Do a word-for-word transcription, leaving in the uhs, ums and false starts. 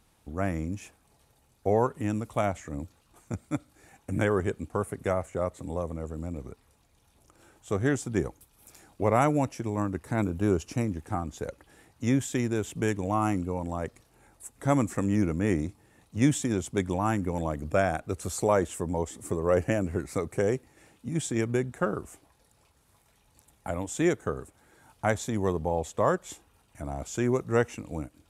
range or in the classroom, and they were hitting perfect golf shots and loving every minute of it. So here's the deal. What I want you to learn to kind of do is change your concept. You see this big line going like, coming from you to me, you see this big line going like that. That's a slice for most, for the right-handers, okay? You see a big curve. I don't see a curve. I see where the ball starts, and I see what direction it went.